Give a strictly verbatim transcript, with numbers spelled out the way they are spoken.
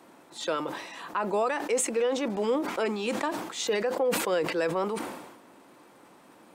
Chama. Agora, esse grande boom, Anitta chega com o funk, levando